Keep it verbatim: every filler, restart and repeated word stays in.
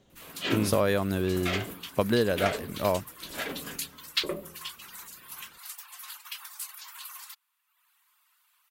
Mm. Sa jag nu i, vad blir det där? Ja.